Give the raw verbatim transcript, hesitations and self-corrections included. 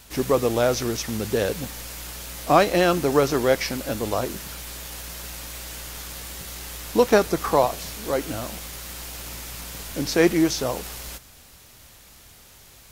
your brother Lazarus from the dead. I am the resurrection and the life. Look at the cross right now and say to yourself,